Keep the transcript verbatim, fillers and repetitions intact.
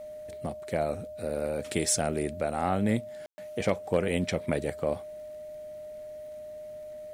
nap kell készenlétben állni, és akkor én csak megyek a